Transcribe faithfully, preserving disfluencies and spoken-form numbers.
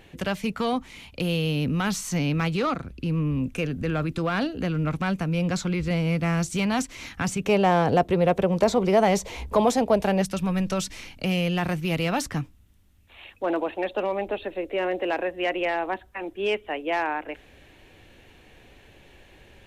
tráfico eh, más eh, mayor y, que de lo habitual, de lo normal, también gasolineras llenas. Así que la, la primera pregunta es obligada, es ¿cómo se encuentra en estos momentos eh, la red viaria vasca? Bueno, pues en estos momentos efectivamente la red viaria vasca empieza ya a